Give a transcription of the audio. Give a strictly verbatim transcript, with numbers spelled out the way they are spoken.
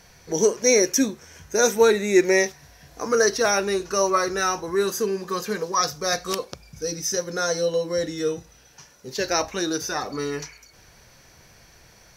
I'm hooked in too. So that's what it is, man. I'm gonna let y'all niggas go right now, but real soon we're gonna turn the watch back up. It's eighty-seven point nine YOLO Radio. And check our playlist out, man.